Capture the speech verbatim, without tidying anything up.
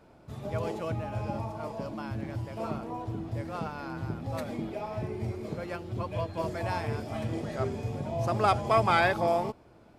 เยาวชนเนี่ยเราเอาเสริมมานะครับแต่ก็แต่ก็ก็ก็ยังพอพอพอไปได้ครับสำหรับเป้าหมายของ